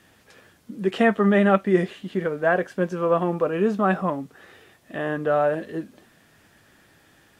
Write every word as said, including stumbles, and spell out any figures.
The camper may not be, a, you know, that expensive of a home, but it is my home, and uh, it